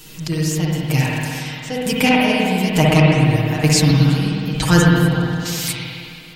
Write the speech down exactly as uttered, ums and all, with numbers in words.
de Satika. Satika, elle, vivait à Kaboul avec son mari et trois enfants.